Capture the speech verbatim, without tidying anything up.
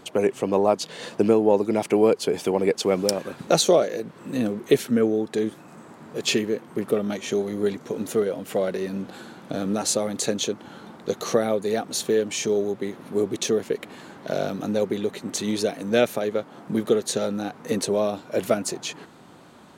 Spirit from the lads. The Millwall, they're going to have to work to it if they want to get to Wembley, aren't they? That's right. You know, if Millwall do achieve it, we've got to make sure we really put them through it on Friday, and um, that's our intention. The crowd, the atmosphere, I'm sure will be will be terrific, um, and they'll be looking to use that in their favour. We've got to turn that into our advantage.